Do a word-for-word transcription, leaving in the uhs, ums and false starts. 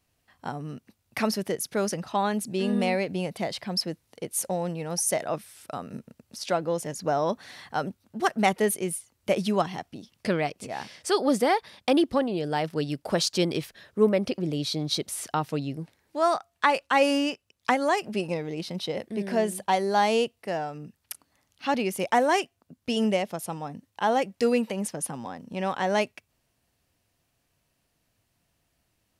um, comes with its pros and cons. Being mm. married, being attached comes with its own, you know, set of um, struggles as well. Um, what matters is that you are happy. Correct. Yeah. So was there any point in your life where you questioned if romantic relationships are for you? Well, I I I like being in a relationship because mm. I like, um, how do you say, I like being there for someone. I like doing things for someone. You know, I like